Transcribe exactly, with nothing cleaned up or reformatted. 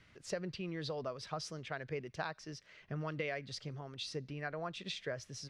At seventeen years old, I was hustling, trying to pay the taxes. And one day I just came home and she said, Dean, I don't want you to stress. This is